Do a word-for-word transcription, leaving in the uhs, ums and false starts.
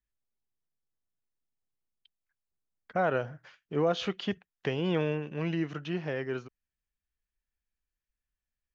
Cara, eu acho que tem um, um livro de regras